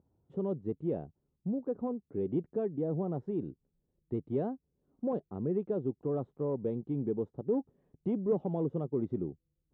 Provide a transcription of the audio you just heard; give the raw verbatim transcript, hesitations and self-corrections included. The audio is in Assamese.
চনত যেতিয়া মোক এখন ক্ৰেডিট কাৰ্ড দিয়া হোৱা নাছিল তেতিয়া মই আমেৰিকা যুক্তৰাষ্ট্ৰৰ বেংকিং ব্যৱস্থাটোক তীব্ৰ সমালোচনা কৰিছিলোঁ।